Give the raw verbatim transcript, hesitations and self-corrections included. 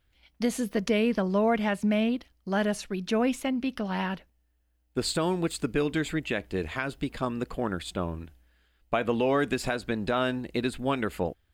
This is the day the Lord has made. Let us rejoice and be glad. The stone which the builders rejected has become the cornerstone. By the Lord this has been done. It is wonderful.